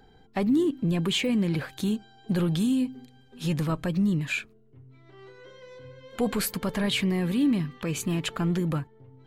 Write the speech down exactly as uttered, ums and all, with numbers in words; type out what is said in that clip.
Одни необычайно легки, другие едва поднимешь. Попусту потраченное время, поясняет Шкандыба,